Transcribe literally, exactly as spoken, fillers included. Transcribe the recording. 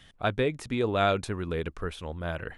I beg to be allowed to relate a personal matter.